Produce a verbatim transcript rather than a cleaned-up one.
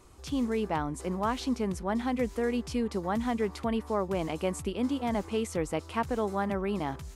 rebounds in Washington's one thirty-two to one twenty-four win against the Indiana Pacers at Capital One Arena.